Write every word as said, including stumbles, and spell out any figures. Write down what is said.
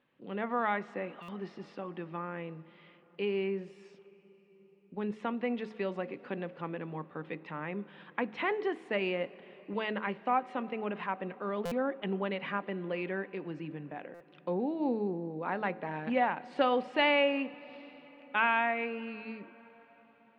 Whenever I say, oh, this is so divine, is when something just feels like it couldn't have come at a more perfect time. I tend to say it when I thought something would have happened earlier, and when it happened later, it was even better. Oh, I like that. Yeah, so say I